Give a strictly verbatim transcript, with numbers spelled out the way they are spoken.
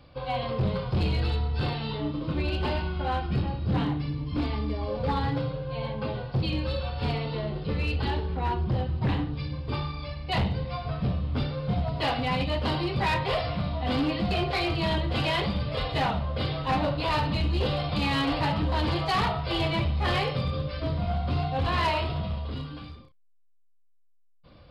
and a two, and a three across the front, and a one, and a two, and a three across the front. Good. So now you got something to practice. I don't need to get crazy on this again. So I hope you have a good week and have some fun with that. See you next time. Bye-bye.